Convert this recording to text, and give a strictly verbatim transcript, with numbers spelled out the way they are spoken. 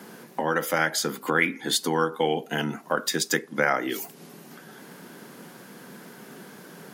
artifacts of great historical and artistic value.